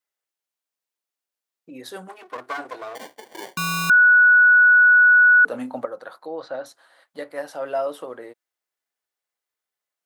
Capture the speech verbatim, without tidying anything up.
Y eso es muy importante, la verdad. También comprar otras cosas, ya que has hablado sobre